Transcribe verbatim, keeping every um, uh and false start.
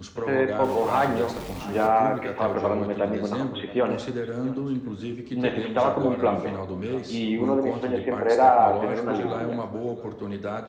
Eh, poco años, ya que estaba preparándome también con las oposiciones, necesitaba como un plan B. Y uno de mis sueños siempre era tener una libreta.